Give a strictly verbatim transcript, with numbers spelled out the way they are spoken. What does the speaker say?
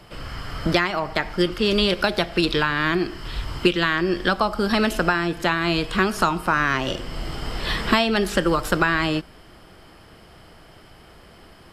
ย้ายออกจากพื้นที่นี่ก็จะปิดร้านปิดร้านแล้วก็คือให้มันสบายใจทั้งสองฝ่ายให้มันสะดวกสบาย